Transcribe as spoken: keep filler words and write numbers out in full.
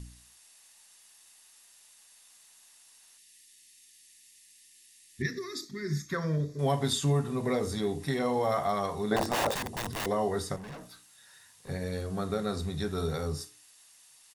E duas coisas que é um, um absurdo no Brasil, que é o, a, o legislativo controlar o orçamento, é, mandando as medidas, as